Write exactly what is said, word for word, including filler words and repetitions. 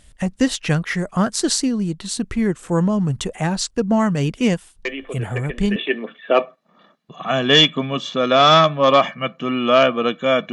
At this juncture, Aunt Cecilia disappeared for a moment to ask the barmaid if, in her opinion... Alaykum as-salam wa rahmatullahi wa barakatuh.